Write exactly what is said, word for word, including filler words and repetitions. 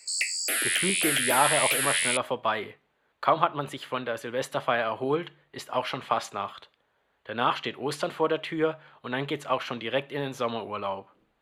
Gefühlt gehen die Jahre auch immer schneller vorbei. Kaum hat man sich von der Silvesterfeier erholt, ist auch schon Fastnacht. Danach steht Ostern vor der Tür und dann geht's auch schon direkt in den Sommerurlaub.